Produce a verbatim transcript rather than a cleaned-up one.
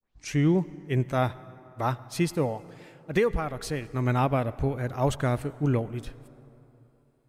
tyve, end der var sidste år. Og det er jo paradoksalt, når man arbejder på at afskaffe ulovligt